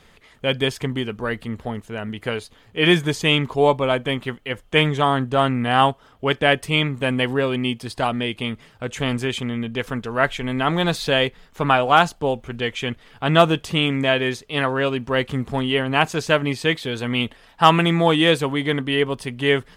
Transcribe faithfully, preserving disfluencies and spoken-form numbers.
that this can be the breaking point for them, because it is the same core, but I think if, if things aren't done now with that team, then they really need to start making a transition in a different direction. And I'm going to say, for my last bold prediction, another team that is in a really breaking point year, and that's the seventy-sixers. I mean, how many more years are we going to be able to give